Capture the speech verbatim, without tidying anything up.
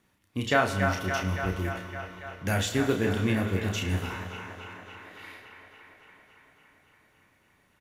Nici azi nu știu cine a plătit, dar știu că pentru mine a plătit cineva.